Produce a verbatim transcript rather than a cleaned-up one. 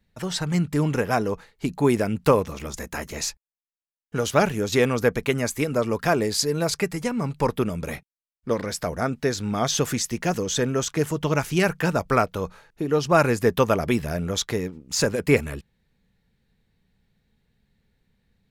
cuidadosamente un regalo y cuidan todos los detalles. Los barrios llenos de pequeñas tiendas locales en las que te llaman por tu nombre. Los restaurantes más sofisticados en los que fotografiar cada plato y los bares de toda la vida en los que se detiene el